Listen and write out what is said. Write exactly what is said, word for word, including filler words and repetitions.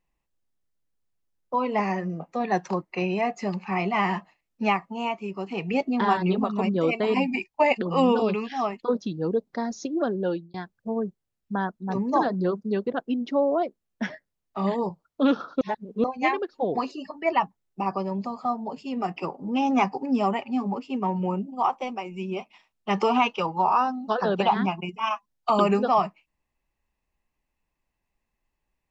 Tôi là tôi là thuộc cái, a, trường phái là nhạc nghe thì có thể biết nhưng mà À, nếu nhưng mà mà không nói nhớ tên hay tên. bị quên. Đúng Ừ, rồi, đúng rồi. tôi chỉ nhớ được ca sĩ và lời nhạc thôi. Mà mà Đúng tức rồi. là nhớ nhớ cái đoạn intro ấy. Ồ. Ừ, Thật nhớ tôi thế nhá, nó mới khổ. mỗi khi không biết là bà có giống tôi không, mỗi khi mà, kiểu, nghe nhạc cũng nhiều đấy, nhưng mà mỗi khi mà muốn gõ tên bài gì ấy, là tôi hay, kiểu, gõ Ngõ hẳn lời cái bài đoạn hát. nhạc đấy ra. Ờ, Đúng đúng rồi. rồi.